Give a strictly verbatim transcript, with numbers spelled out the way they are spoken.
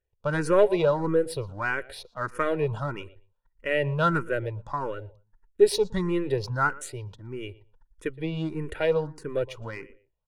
But as all the elements of wax are found in honey, and none of them in pollen, this opinion does not seem to me to be entitled to much weight.